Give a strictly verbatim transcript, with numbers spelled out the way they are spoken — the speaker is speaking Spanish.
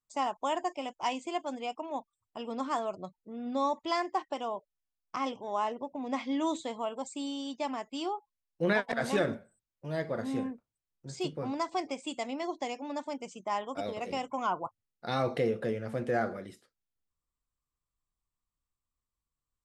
O sea, la puerta que le, ahí sí le pondría como algunos adornos. No plantas, pero algo, algo como unas luces o algo así llamativo. Una O como una, decoración, una mm, decoración. Un sí, tipo como de... una fuentecita. A mí me gustaría como una fuentecita, algo que Ah, ok. tuviera que ver con agua. Ah, ok, ok, una fuente de agua, listo.